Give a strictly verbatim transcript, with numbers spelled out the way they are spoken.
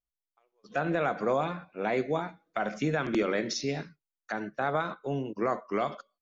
Al voltant de la proa, l'aigua, partida amb violència, cantava un gloc-gloc